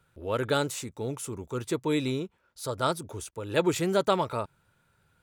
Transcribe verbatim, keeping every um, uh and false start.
वर्गांत शिकोवंक सुरू करचे पयलीं सदांच घुस्पल्ल्याभशेन जाता म्हाका.